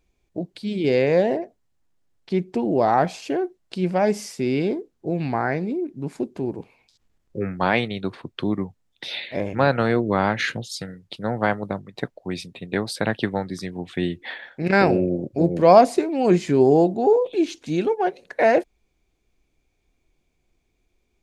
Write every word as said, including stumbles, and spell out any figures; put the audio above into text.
O que é que tu acha que vai ser o Mine do futuro? O Mine do futuro? É. Mano, eu acho assim que não vai mudar muita coisa, entendeu? Será que vão desenvolver Não, o, o o... próximo jogo estilo Minecraft.